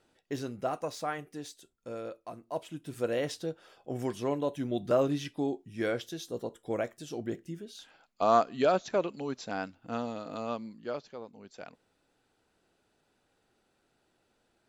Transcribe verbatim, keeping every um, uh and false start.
is een data scientist uh, een absolute vereiste om ervoor te zorgen dat uw modelrisico juist is, dat dat correct is, objectief is? Uh, juist gaat het nooit zijn. Uh, um, juist gaat het nooit zijn.